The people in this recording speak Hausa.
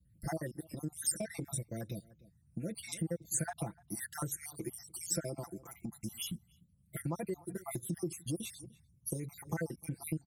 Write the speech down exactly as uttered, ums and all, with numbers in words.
kayayyakin sai masa fata makishiyar sama ya kasu da ya sa yana ƙoƙarin kuɗi shi amma da ya ɗaga baki da shi sai da kayayyakin